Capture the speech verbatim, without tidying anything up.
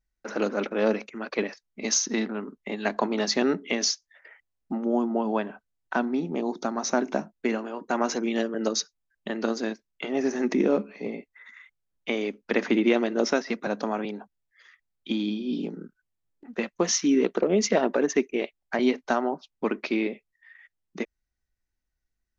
a los alrededores, ¿qué más querés? Es, el- en la combinación es muy, muy buena. A mí me gusta más alta, pero me gusta más el vino de Mendoza. Entonces, en ese sentido, eh, eh, preferiría Mendoza si es para tomar vino. Y después sí, de provincia me parece que ahí estamos, porque